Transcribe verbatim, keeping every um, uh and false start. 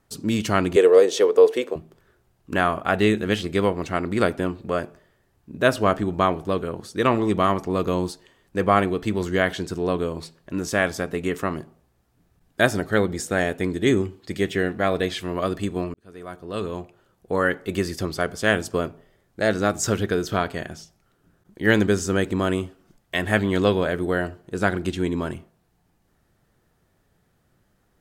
me trying to get a relationship with those people. Now, I did eventually give up on trying to be like them, but that's why people bond with logos. They don't really bond with the logos. They're bonding with people's reaction to the logos and the status that they get from it. That's an incredibly sad thing to do, to get your validation from other people because they like a logo or it gives you some type of status, but that is not the subject of this podcast. You're in the business of making money, and having your logo everywhere is not going to get you any money.